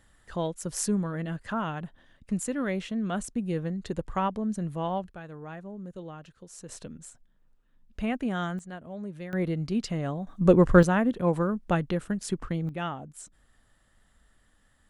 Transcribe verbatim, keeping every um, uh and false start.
cults of Sumer and Akkad, consideration must be given to the problems involved by the rival mythological systems. Pantheons not only varied in detail, but were presided over by different supreme gods.